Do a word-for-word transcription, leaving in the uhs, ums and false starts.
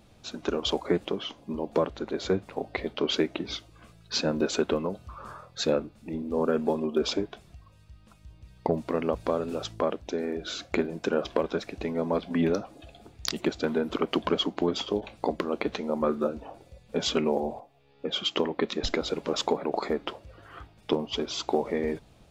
entre los objetos, no parte de set, objetos X, sean de set o no, o sea, ignora el bonus de set. Comprar la par, las partes, que entre las partes que tengan más vida y que estén dentro de tu presupuesto, compra la que tenga más daño. Eso es, lo, eso es todo lo que tienes que hacer para escoger objeto. Entonces coge